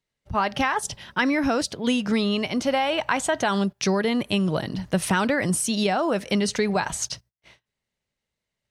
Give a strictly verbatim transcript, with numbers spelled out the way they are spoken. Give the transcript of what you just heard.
Podcast. I'm your host, Lee Green, and today I sat down with Jordan England, the founder and C E O of Industry West.